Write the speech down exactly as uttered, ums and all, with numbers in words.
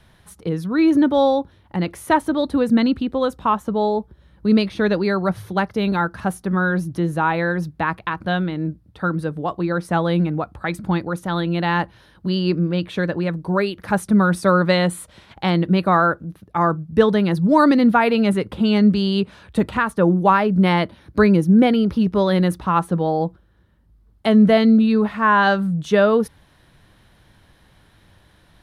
is reasonable and accessible to as many people as possible. We make sure that we are reflecting our customers' desires back at them in terms of what we are selling and what price point we're selling it at. We make sure that we have great customer service and make our our building as warm and inviting as it can be, to cast a wide net, bring as many people in as possible. And then you have Joe